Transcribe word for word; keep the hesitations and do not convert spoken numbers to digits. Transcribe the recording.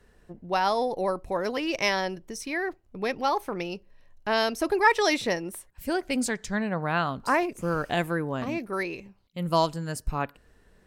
well or poorly, and this year went well for me. Um, so congratulations. I feel like things are turning around I, for everyone. I agree. Involved in this podcast.